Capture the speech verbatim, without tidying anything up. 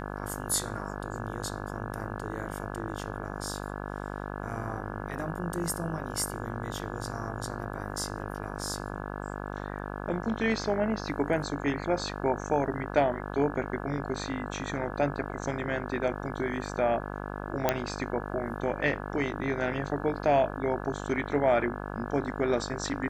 ha funzionato, quindi io sono contento di aver fatto il liceo classico. Um, e da un punto di vista umanistico invece cosa, cosa ne pensi del classico? Da un punto di vista umanistico penso che il classico formi tanto, perché comunque sì, ci sono tanti approfondimenti dal punto di vista umanistico appunto, e poi io nella mia facoltà l'ho potuto ritrovare un po' di quella sensibilità